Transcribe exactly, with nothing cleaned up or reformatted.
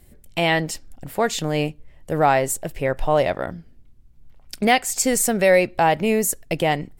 and, unfortunately, the rise of Pierre Poilievre. Next to some very bad news, again,